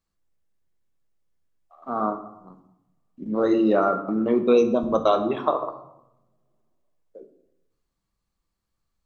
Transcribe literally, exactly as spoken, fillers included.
हाँ, वही यार, तुमने भी तो एकदम बता दिया।